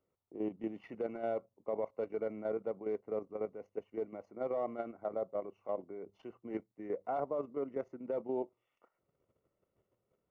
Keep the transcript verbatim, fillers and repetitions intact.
bir-iki dənə qabaqda gələnləri də bu etirazlara dəstək verməsinə rağmen hələ Bəluç xalqı çıxmayıbdır. Əhvaz bölgəsində bu